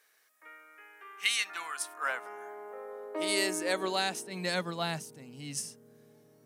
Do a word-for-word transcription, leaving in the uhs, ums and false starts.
He endures forever. He is everlasting to everlasting. He's